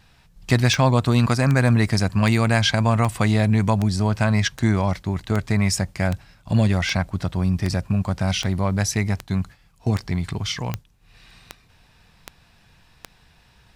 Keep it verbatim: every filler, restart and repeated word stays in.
Kedves hallgatóink, az Emberemlékezet mai adásában Raffai Ernő, Babucs Zoltán és Kő Artúr történészekkel, a Magyarságkutató Intézet munkatársaival beszélgettünk Horthy Miklósról.